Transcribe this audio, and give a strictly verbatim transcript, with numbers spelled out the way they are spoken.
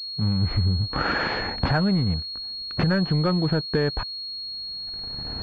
음, 장은희님, 지난 중간고사 때